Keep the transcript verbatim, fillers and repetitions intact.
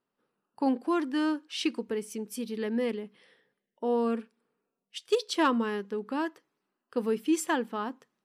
Concordă și cu presimțirile mele. Or, știi ce am mai adăugat? Că voi fi salvat